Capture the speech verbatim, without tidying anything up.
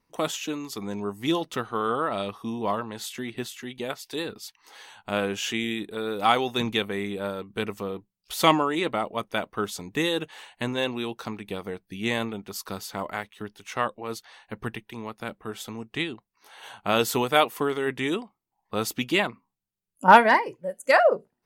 questions and then reveal to her uh, who our mystery history guest is. Uh, she, uh, I will then give a, a bit of a summary about what that person did, and then we will come together at the end and discuss how accurate the chart was at predicting what that person would do. Uh, so without further ado, let's begin. All right, let's go.